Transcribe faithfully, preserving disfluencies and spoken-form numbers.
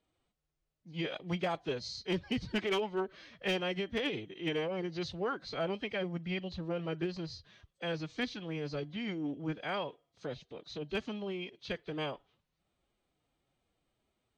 yeah, we got this. And we took it over, and I get paid, you know, and it just works. I don't think I would be able to run my business as efficiently as I do without FreshBooks. So definitely check them out.